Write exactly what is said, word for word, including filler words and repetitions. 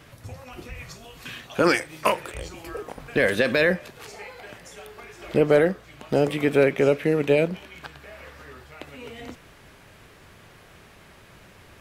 Come here. Okay. There, is that better? Is that better? Now did you get to get up here with Dad?